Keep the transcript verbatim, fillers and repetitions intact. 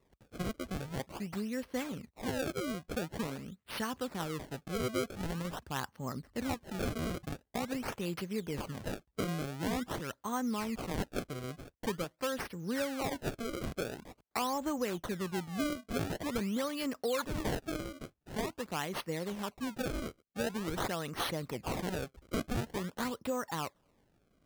To do your thing. Shopify is the builders minimalist platform that helps you at every stage of your business. From the launch your online shop to the first real-life all the way to the debut of a million orders. Shopify is there to help you do it. Whether you're selling scented soap, an outdoor outfit,